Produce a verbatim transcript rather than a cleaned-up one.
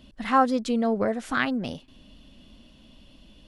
But how did you know where to find me?